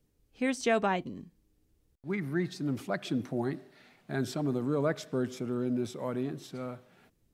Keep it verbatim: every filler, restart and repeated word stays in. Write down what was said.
Here's Joe Biden. We've reached an inflection point, and some of the real experts that are in this audience uh,